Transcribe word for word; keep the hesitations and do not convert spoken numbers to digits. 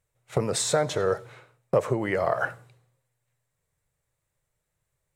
from the center of who we are.